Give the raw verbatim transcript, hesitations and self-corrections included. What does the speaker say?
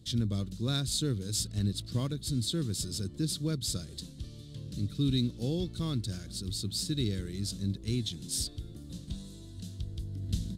about glass service and its products and services at this website, including all contacts of subsidiaries and agents.